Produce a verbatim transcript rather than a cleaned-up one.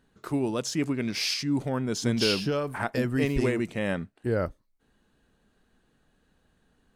Cool. Let's see if we can just shoehorn this into Shove ha- any way we can. Yeah.